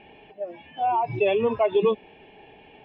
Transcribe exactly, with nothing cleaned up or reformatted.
आज चेहल्लुम का जुलूस